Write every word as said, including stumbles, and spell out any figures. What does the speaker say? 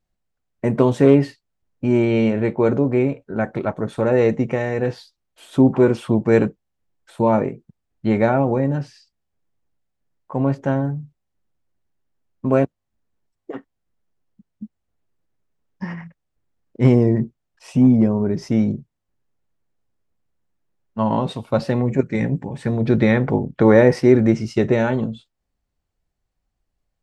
Entonces, eh, recuerdo que la, la profesora de ética era s- súper, súper suave. Llegaba, buenas, ¿cómo están? Bueno, eh, sí, hombre, sí. No, eso fue hace mucho tiempo, hace mucho tiempo. Te voy a decir, diecisiete años.